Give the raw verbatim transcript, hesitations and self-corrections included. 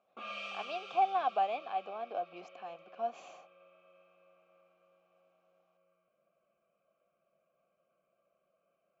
I mean can lah, but then I don't want to abuse time because